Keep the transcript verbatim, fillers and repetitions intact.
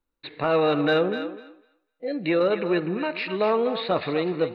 power known, endured with much long suffering the